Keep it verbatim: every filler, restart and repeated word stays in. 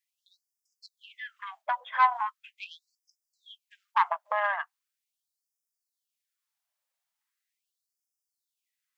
ต้องเช่ารถแต่มาก